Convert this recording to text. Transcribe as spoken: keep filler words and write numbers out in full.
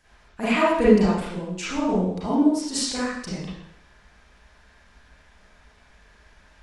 I have been doubtful, troubled, almost distracted.